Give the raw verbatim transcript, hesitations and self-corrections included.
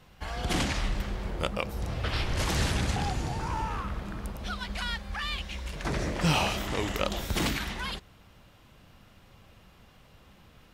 Uh-oh. Oh my God, Frank! Oh God.